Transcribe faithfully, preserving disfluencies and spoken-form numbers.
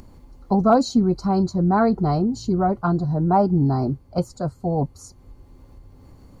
Although she retained her married name, she wrote under her maiden name, Esther Forbes.